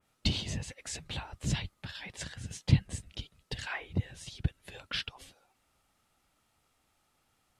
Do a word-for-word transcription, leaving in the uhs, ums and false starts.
Dieses Exemplar zeigt bereits Resistenzen gegen drei der sieben Wirkstoffe.